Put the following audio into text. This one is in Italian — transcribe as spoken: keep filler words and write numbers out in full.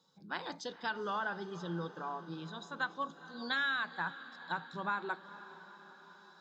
Vai a cercarlo ora, vedi se lo trovi. Sono stata fortunata a trovarla